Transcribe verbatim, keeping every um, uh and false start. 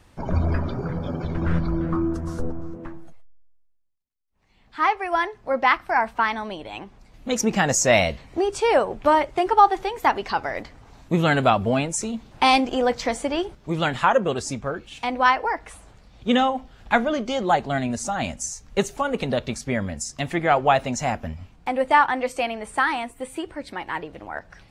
Hi everyone, we're back for our final meeting. Makes me kind of sad. Me too, but think of all the things that we covered. We've learned about buoyancy. And electricity. We've learned how to build a sea perch. And why it works. You know, I really did like learning the science. It's fun to conduct experiments and figure out why things happen. And without understanding the science, the sea perch might not even work.